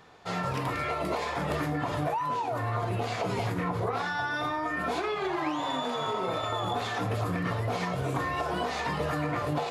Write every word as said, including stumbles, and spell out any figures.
Round two.